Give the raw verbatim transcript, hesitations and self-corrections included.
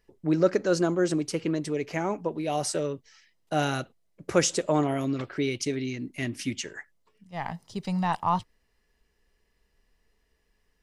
we look at those numbers and we take them into account, but we also uh, push to own our own little creativity and, and future. Yeah. Keeping that off.